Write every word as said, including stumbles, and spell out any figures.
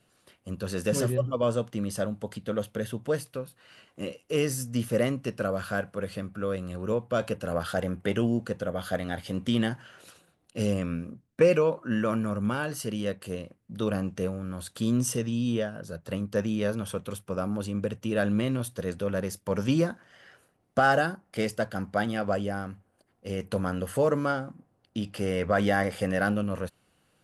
Entonces, de Muy esa bien. forma vas a optimizar un poquito los presupuestos. Eh, es diferente trabajar, por ejemplo, en Europa que trabajar en Perú, que trabajar en Argentina. Em, pero lo normal sería que durante unos quince días a treinta días nosotros podamos invertir al menos tres dólares por día para que esta campaña vaya eh, tomando forma y que vaya generándonos resultados.